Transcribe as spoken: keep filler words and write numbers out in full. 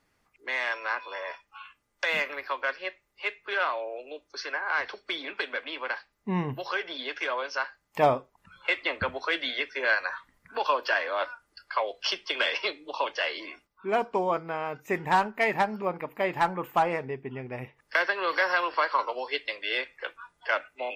แม่นนักแหละแต่งนี่เขาก็เฮ็ดเฮ็ดเพื่อเอางบซื่อนะอ้ายทุกปีมันเป็นแบบนี้บ่น่ะอืมบ่เคยดีจักเทื่อว่าซั่นซะเจ้าเฮ็ดหยังก็บ่เคยดีจักเทื่อนะบ่เข้าใจว่าเขาคิดจังได๋บ่เข้าใจแล้วตัวน่ะเส้นทางใกล้ทางด่วนกับใกล้ทางรถไฟอันนี้เป็นจังได๋ใกล้ทางด่วนใกล้ทางรถไฟเขาก็บ่เฮ็ดหยังดีก็ก็มอง